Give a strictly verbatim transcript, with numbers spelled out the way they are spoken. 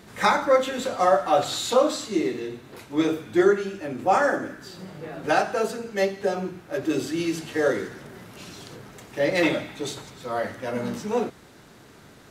Cockroaches are associated with dirty environments. That doesn't make them a disease carrier. Okay, anyway, just, sorry, got an